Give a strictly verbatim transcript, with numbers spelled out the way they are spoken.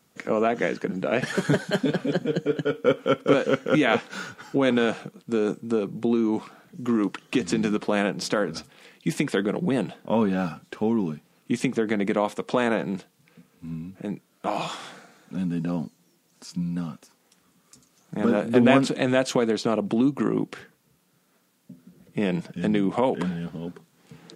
oh, that guy's going to die. But yeah, when uh, the the blue group gets into the planet and starts, you think they're going to win. Oh yeah, totally. You think they're going to get off the planet and mm-hmm. and oh, and they don't. It's nuts. And, that, and that's one... and that's why there's not a blue group in, in A New Hope. In A New Hope.